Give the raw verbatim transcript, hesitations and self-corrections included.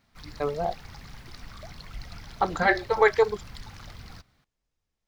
अब घंटों बैठ के